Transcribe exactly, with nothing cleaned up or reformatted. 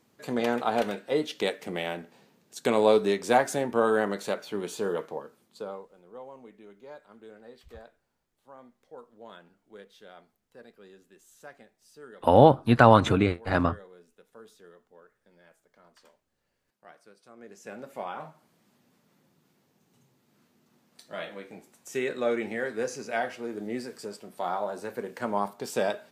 command, I have an H get command. It's going to load the exact same program except through a serial port. So in the real one we do a get, I'm doing an H get from port one, which um, technically is the second serial port. 哦，你打网球厉害吗？ Zero is the first serial port, and that's the console. All right, so it's telling me to send the file. All right, we can see it loading here. This is actually the music system file as if it had come off cassette.